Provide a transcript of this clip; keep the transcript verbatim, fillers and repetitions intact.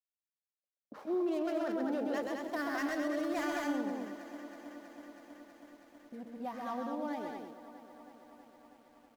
พรุ่งนี้มันวันหยุดนักศึกษานะรู้หรือยังหยุดยาวด้วย